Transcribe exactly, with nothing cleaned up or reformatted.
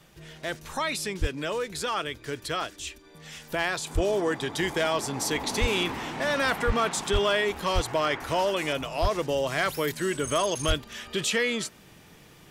at pricing that no exotic could touch. Fast forward to two thousand sixteen, and after much delay caused by calling an audible halfway through development to change